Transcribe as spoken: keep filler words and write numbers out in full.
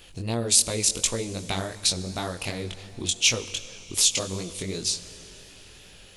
The narrow space between the barracks and the barricade was choked with struggling figures.